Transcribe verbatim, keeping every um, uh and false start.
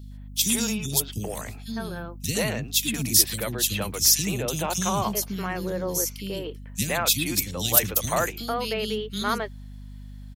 Judy was boring. Hello. Then Judy discovered Chumba Casino dot com. It's my little escape. Now Judy's the life of the party. Oh, baby, mama's...